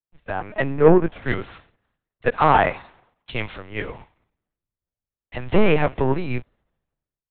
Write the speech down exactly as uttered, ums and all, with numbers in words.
them and know the truth, that I came from you. And they have believed